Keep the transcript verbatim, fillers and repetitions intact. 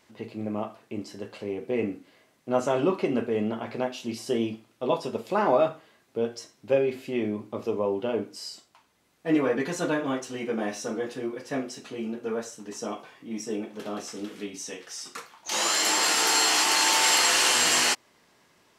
picking them up into the clear bin. And as I look in the bin, I can actually see a lot of the flour, but very few of the rolled oats. Anyway, because I don't like to leave a mess, I'm going to attempt to clean the rest of this up using the Dyson V six.